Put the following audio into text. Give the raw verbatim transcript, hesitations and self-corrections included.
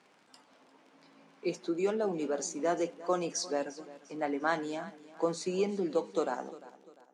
Estudió en la Universidad de Königsberg, en Alemania, consiguiendo el doctorado.